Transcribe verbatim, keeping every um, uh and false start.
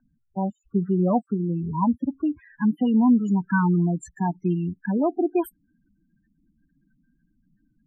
όχι βιβλιοφίλοι οι άνθρωποι, αν θέλουμε όντως να κάνουμε έτσι κάτι καλό, πρέπει